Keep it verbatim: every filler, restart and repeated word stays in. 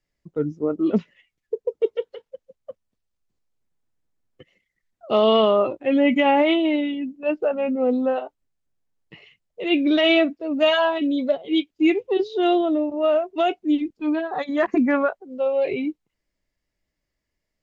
بيرز ولا اه رجعت مثلا، ولا رجليا بتوجعني بقالي كتير في الشغل، وبطني بتوجع، اي حاجة بقى اللي هو ايه.